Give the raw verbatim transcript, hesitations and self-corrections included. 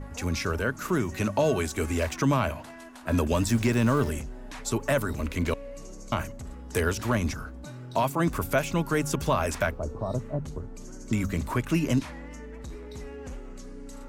to ensure their crew can always go the extra mile, and the ones who get in early so everyone can go on time. There's Grainger, offering professional-grade supplies backed by product experts so you can quickly and